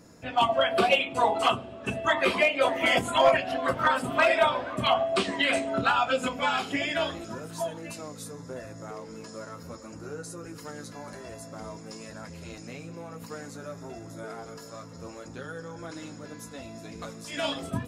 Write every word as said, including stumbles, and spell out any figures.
In my breath for April, uh, the brick of yayo can't snort it, you can press Play-Doh, uh, yeah, live as a volcano. Love said they talk so bad about me, but I fuck them good, so they friends gon' ask about me. And I can't name all the friends of the hoes that I done fucked, throwing dirt on my name with them stains they never see.